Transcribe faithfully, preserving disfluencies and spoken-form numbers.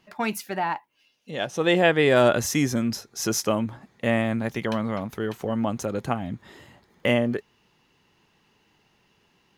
points for that. Yeah, so they have a uh, a seasoned system, and I think it runs around three or four months at a time. And